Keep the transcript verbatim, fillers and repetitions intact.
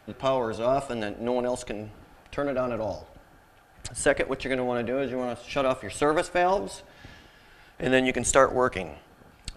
the power is off and that no one else can turn it on at all. Second, what you're going to want to do is you want to shut off your service valves, and then you can start working.